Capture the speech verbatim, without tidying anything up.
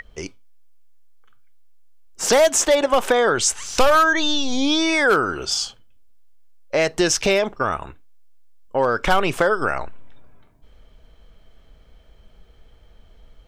Sad state of affairs. thirty years at this campground or county fairground.